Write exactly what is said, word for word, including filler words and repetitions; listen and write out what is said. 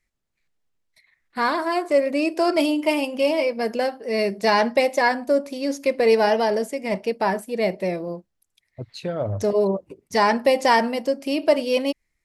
हाँ हाँ, जल्दी तो नहीं कहेंगे, मतलब अ, जान पहचान तो थी उसके परिवार वालों से, घर के पास ही रहते हैं वो। अच्छा। तो जान पहचान में तो थी, पर ये नहीं